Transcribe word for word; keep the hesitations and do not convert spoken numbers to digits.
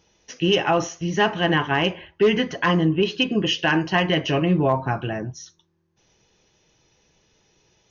Whisky aus dieser Brennerei bildet einen wichtigen Bestandteil der Johnnie Walker Blends.